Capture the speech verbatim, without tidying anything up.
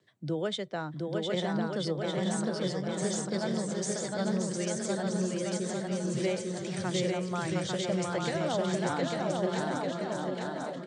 דורש את ה... דורש את ה... דורש את הסקרנות ופתיחה של המים. עכשיו שמסתכל על העולם.